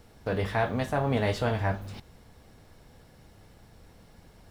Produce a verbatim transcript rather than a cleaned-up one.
สวัสดีครับไม่ทราบว่ามีอะไรช่วยไหมครับ